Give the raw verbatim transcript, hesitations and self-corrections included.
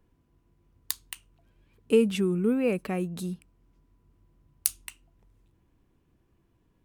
Ejò lórí ẹ̀ka igi